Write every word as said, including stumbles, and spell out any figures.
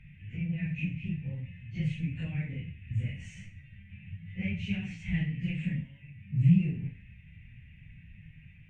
The American people disregarded this. They just had a different view